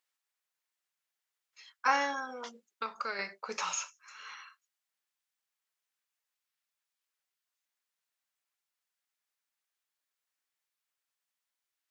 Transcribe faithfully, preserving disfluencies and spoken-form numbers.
Ah, ok, coitado.